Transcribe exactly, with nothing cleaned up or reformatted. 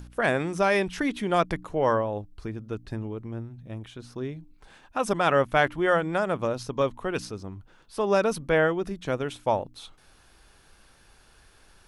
"Friends, I entreat you not to quarrel," pleaded the Tin Woodman anxiously. "As a matter of fact, we are none of us above criticism, so let us bear with each other's faults."